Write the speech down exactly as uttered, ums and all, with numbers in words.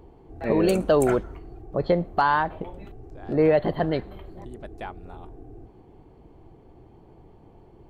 ทูลิ่งตูดโอเชียนปาร์คเรือไททานิกที่ประจำเรา